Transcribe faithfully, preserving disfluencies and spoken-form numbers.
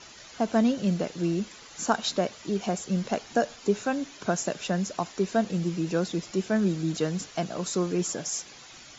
happening in that way, such that it has impacted different perceptions of different individuals with different religions and also races.